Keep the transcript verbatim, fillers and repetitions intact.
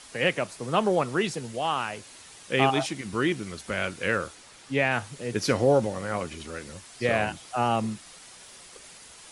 the hiccups. The number one reason why. Hey, at uh, least you can breathe in this bad air. Yeah. It's, it's a horrible on allergies right now. Yeah. So. Um,